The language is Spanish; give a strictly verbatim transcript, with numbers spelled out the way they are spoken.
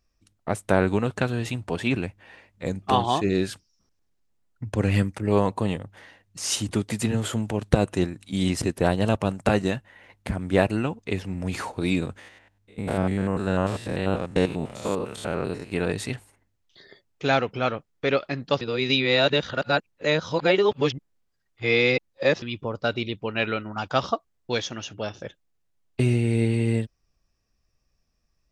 hasta algunos casos es imposible. Ajá. Entonces, por ejemplo, coño, si tú ti- tienes un portátil y se te daña la pantalla, cambiarlo es muy jodido. En cambio, un ordenador se daña de un solo, ¿sabes lo que te quiero decir? Claro, claro. Pero entonces doy de idea de dejar el Hokkaido, pues eh, es mi portátil y ponerlo en una caja, pues eso no se puede hacer. Eh,